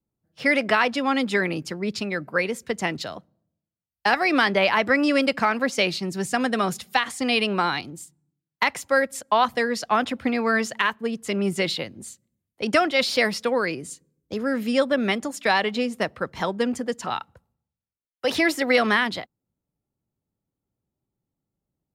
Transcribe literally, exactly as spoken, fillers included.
here to guide you on a journey to reaching your greatest potential. Every Monday, I bring you into conversations with some of the most fascinating minds. Experts, authors, entrepreneurs, athletes, and musicians. They don't just share stories. They reveal the mental strategies that propelled them to the top. But here's the real magic.